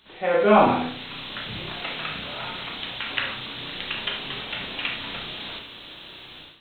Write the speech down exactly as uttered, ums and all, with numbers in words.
Herr Börner.